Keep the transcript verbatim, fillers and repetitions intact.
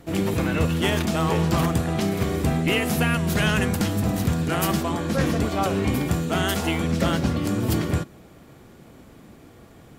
Yes, I'm running. Yes, I'm running. Jump on. Fun, dude, fun.